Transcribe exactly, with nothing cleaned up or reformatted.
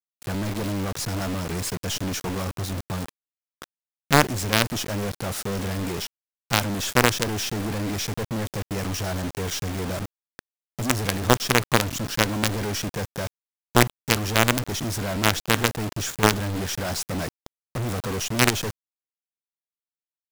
A megjelenő lapszálában részletesen is foglalkozunk majd. Már Izraelt is elérte a földrengés. Három és feles erősségű rengéseket mértek Jeruzsálem térségében. Az izraeli hadsereg parancsnoksága megerősítette, hogy Jeruzsálemet és Izrael más területeit is földrengés rázta meg. A hivatalos mérések